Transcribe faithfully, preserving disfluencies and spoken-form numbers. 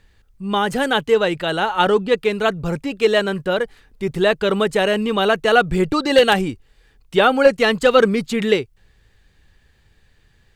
माझ्या नातेवाईकाला आरोग्य केंद्रात भरती केल्यानंतर तिथल्या कर्मचाऱ्यांनी मला त्याला भेटू दिले नाही, त्यामुळे त्यांच्यावर मी चिडले.